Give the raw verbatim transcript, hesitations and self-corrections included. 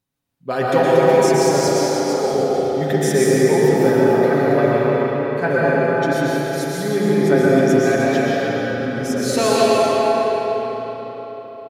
But I don't think it's successful. You could say that both of them are kind of like, kind of just spewing these ideas of action. So,